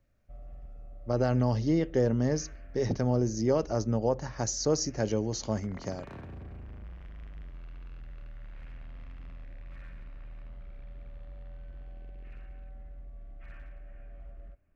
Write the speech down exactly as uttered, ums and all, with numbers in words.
و در ناحیه قرمز به احتمال زیاد از نقاط حساسی تجاوز خواهیم کرد.